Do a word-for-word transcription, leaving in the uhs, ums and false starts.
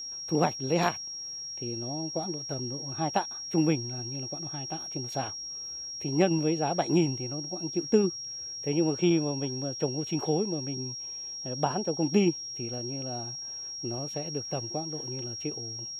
thu hoạch lấy hạt thì nó quãng độ tầm độ hai tạ, trung bình là như là quãng độ hai tạ trên một sào. Thì nhân với giá bảy nghìn thì nó quãng triệu tư. Thế nhưng mà khi mà mình mà trồng ngô sinh khối mà mình bán cho công ty thì là như là nó sẽ được tầm quãng độ như là triệu